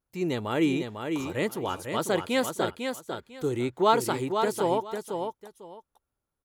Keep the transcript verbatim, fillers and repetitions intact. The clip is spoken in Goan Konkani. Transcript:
ती नेमाळी खरेंच वाचपासारकी आसता. तरेकवार साहित्याचो